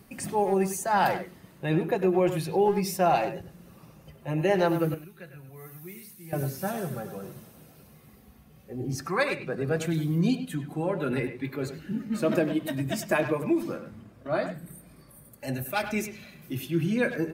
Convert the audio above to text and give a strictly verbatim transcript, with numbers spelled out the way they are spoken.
explore all this side. And I look at the world with all this side. And then I'm going to look at the world with the other side of my body. And it's great, but eventually you need to coordinate because sometimes you need to do this type of movement, right? And the fact is, if you hear